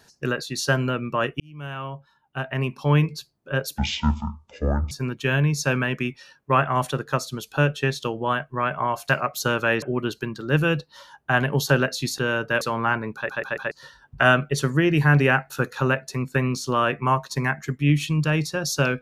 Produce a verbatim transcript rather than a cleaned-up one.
It lets you send them by email at any point, at specific points in the journey. So maybe right after the customer's purchased, or right, right after up surveys, order's been delivered. And it also lets you see their on landing page. Um, it's a really handy app for collecting things like marketing attribution data. So